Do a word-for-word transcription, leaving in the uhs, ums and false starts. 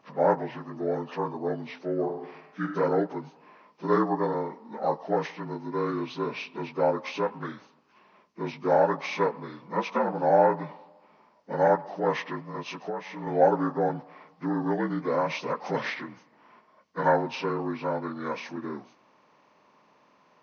Bibles, you can go on and turn to Romans four. Keep that open. Today we're going to, our question of the day is this: does God accept me? Does God accept me? That's kind of an odd, an odd question. It's a question a lot of you are going, do we really need to ask that question? And I would say a resounding yes, we do.